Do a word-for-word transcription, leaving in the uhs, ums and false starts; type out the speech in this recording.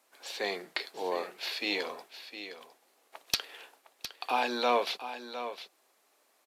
think or feel, feel. I love, I love